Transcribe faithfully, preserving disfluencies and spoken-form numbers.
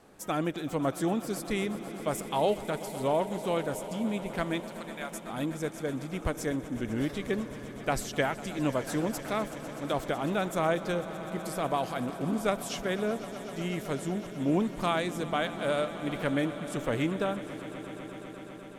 Arzneimittelinformationssystem, was auch dazu sorgen soll, dass die Medikamente von den Ärzten eingesetzt werden, die die Patienten benötigen. Das stärkt die Innovationskraft und auf der anderen Seite gibt es aber auch eine Umsatzschwelle, die versucht, Mondpreise bei äh, Medikamenten zu verhindern.